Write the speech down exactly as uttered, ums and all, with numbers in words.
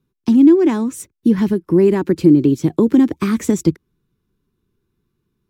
And you know what else? You have a great opportunity to open up access to